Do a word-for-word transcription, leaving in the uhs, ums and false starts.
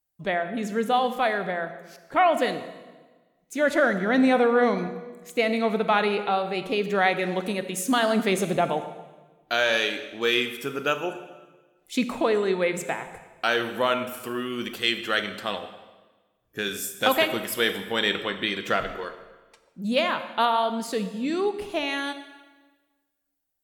Bear. He's resolved fire bear. Carlton, it's your turn. You're in the other room, standing over the body of a cave dragon, looking at the smiling face of a devil. I wave to the devil. She coyly waves back. I run through the cave dragon tunnel, because that's okay. The quickest way from point A to point B to Travancore. Yeah, um, so you can